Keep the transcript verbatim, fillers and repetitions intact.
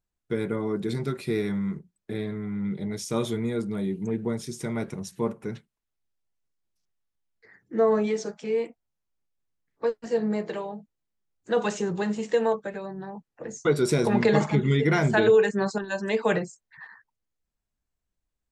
pero yo siento que mm, en, en Estados Unidos no hay muy buen sistema de transporte. No, y eso que, pues el metro, no, pues sí es buen sistema, pero no, pues Pues, o sea, es como muy- que las porque es muy condiciones grande. salubres no son las mejores.